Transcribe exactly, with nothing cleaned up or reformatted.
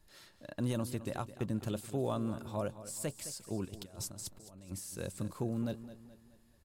En genomsnittlig app i din telefon har sex olika spårningsfunktioner.